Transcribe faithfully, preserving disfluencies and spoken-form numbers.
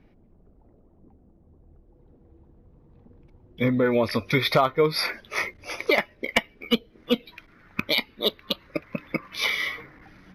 Anybody want some fish tacos? Yeah.